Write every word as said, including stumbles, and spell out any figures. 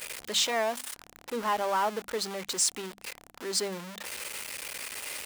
The sheriff, who had allowed the prisoner to speak, resumed.